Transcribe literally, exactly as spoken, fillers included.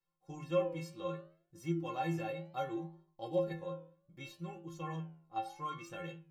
সূৰ্যৰ পিছ লয়, যি পলাই যায় আৰু অৱশেষত বিষ্ণুৰ ওচৰত আশ্ৰয় বিচাৰে।